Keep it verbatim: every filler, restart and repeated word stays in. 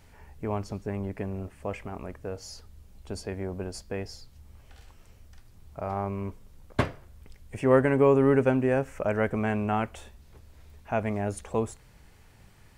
You want something you can flush mount like this, just save you a bit of space. Um, if you are going to go the route of M D F, I'd recommend not having as close